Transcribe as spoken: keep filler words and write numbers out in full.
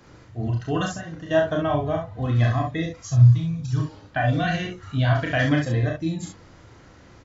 और थोड़ा सा इंतजार करना होगा। और यहाँ पे समथिंग जो टाइमर है, यहाँ पे टाइमर चलेगा तीन